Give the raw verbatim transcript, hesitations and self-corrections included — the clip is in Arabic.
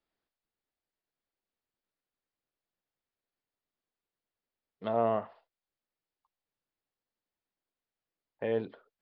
آه. حلو.